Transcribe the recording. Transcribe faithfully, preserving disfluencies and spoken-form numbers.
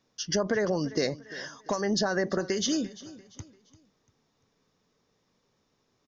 Jo pregunte: com ens ha de protegir?